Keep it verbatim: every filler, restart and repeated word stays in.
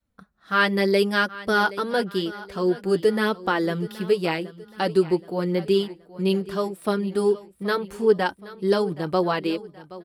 ꯍꯥꯟꯅ ꯂꯩꯉꯥꯛꯄ ꯑꯃꯒꯤ ꯊꯧꯄꯨꯗꯨꯅ ꯄꯥꯜꯂꯝꯈꯤꯕ ꯌꯥꯏ, ꯑꯗꯨꯕꯨ ꯀꯣꯟꯅꯗꯤ ꯅꯤꯡꯊꯧ ꯐꯝꯗꯨ ꯅꯝꯐꯨꯗ ꯂꯧꯅꯕ ꯋꯥꯔꯦꯞ